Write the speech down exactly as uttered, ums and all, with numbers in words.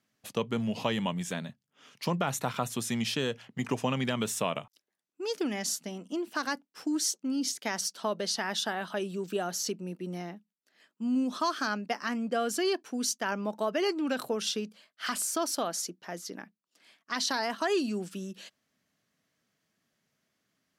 آفتاب به موهای ما میزنه. چون بس تخصصی میشه میکروفونو میدم به سارا. میدونستین این فقط پوست نیست که از تابش اشعه های یووی آسیب میبینه. موها هم به اندازه پوست در مقابل نور خورشید حساس و آسیب پذیرن. اشعه های یووی